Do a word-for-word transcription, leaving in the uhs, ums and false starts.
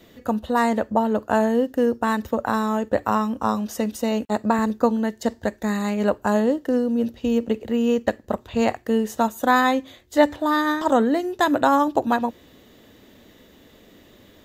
complain របស់លោកឪគឺបានធ្វើឲ្យព្រះអង្គអង្គផ្សេងផ្សេងដែលបានគង់នៅចិត្តប្រកាយលោកឪគឺមានភាពរីករាយទឹកប្រភពគឺស្រស់ស្រាយជ្រះថ្លារលីងតែម្ដងពុកម៉ែបង